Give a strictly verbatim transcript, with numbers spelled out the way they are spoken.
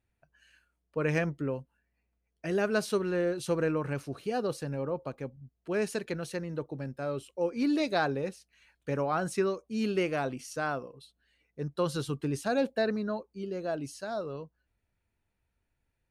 Por ejemplo, él habla sobre, sobre los refugiados en Europa, que puede ser que no sean indocumentados o ilegales, pero han sido ilegalizados. Entonces, utilizar el término ilegalizado